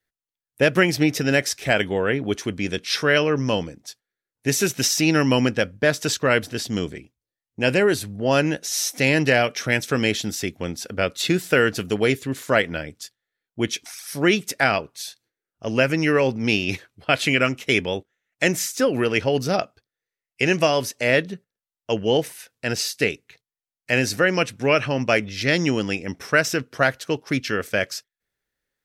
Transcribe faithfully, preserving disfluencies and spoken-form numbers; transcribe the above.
That brings me to the next category, which would be the trailer moment. This is the scene or moment that best describes this movie. Now, there is one standout transformation sequence about two-thirds of the way through Fright Night, which freaked out eleven-year-old me watching it on cable and still really holds up. It involves Ed, a wolf, and a steak, and is very much brought home by genuinely impressive practical creature effects.